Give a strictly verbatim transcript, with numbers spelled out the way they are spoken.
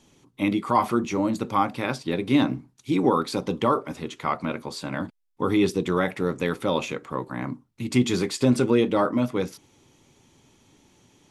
Andy Crawford joins the podcast yet again. He works at the Dartmouth-Hitchcock Medical Center, where he is the director of their fellowship program. He teaches extensively at Dartmouth with